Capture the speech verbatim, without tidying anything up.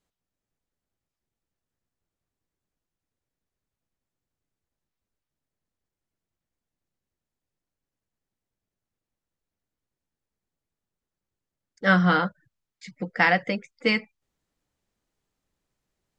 Aham. Tipo, o cara tem que ter.